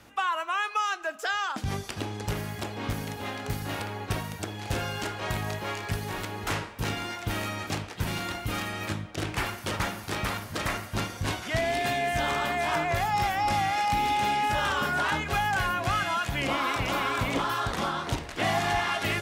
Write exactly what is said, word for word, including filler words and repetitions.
Bottom, I'm on the top.